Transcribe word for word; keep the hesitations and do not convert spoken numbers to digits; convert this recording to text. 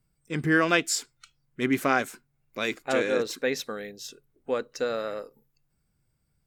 Imperial Knights, maybe five. Like I don't uh, know, Space Marines. What? Uh...